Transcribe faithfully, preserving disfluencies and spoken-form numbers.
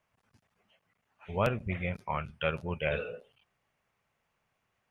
Work began on "Turbo Dash".